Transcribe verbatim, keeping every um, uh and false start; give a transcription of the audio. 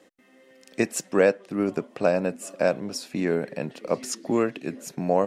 It spread through the planet's atmosphere and obscured its more